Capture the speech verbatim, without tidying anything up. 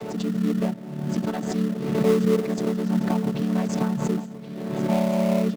de vida. Se for assim, eu juro que as coisas vão ficar um pouquinho mais fáceis. Beijo.